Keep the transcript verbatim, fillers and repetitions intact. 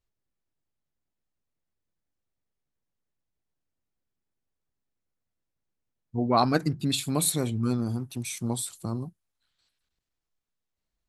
هو عامة انت مش في مصر يا جماعة، انت مش في مصر، فاهمة؟